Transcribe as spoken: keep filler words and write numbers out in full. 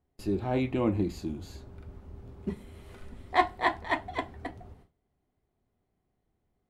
He said, "How you doing, Jesus?"